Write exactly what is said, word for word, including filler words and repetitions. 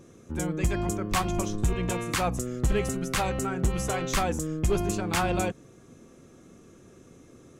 Und denk, da kommt der Punch, verschluckst du den ganzen Satz. Du denkst, du bist halt, nein, du bist ein Scheiß. Du hast nicht ein Highlight.